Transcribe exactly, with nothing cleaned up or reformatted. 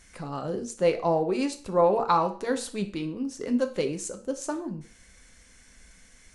'Cause they always throw out their sweepings in the face of the sun.